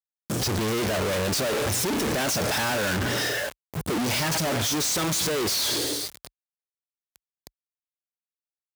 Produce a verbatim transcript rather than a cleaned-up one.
to behave that way. And so I, I think that that's a pattern, but you have to have just some space